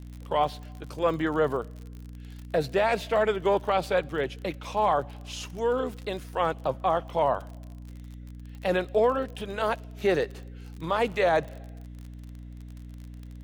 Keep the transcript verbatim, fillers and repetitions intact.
across the Columbia River. As Dad started to go across that bridge, a car swerved in front of our car. And in order to not hit it, my dad